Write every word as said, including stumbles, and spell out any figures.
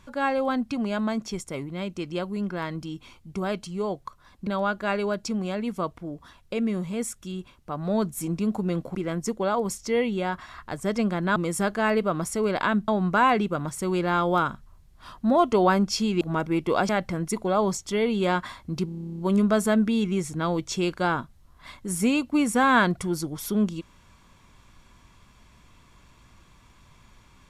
wakale wa timu ya Manchester United ya England Dwight York na wakale wa timu ya Liverpool Emile Heskey pamodzi ndi nkumenkupira ndziko la Australia azatenga nawo mezakale pa masewera ampawo mbali pa masewera awa. Moto wa ntchire kumapeto achatha ndziko la Australia ndipo nyumba zambiri zinaotcheka. Zikwi za anthu zikusungidwa